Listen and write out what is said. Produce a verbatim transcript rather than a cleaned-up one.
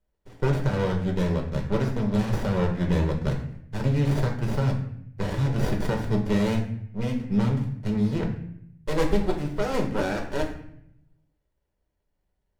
First hour of your day look like? What does the last hour of your day look like? How do you set this up to have a successful day, week, month, and year? And I think what you find, Brad,